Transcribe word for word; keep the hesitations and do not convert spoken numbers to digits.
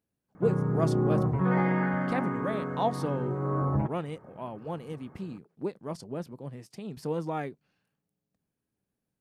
with Russell Westbrook. Kevin Durant also run it, uh, won an M V P with Russell Westbrook on his team. So it's like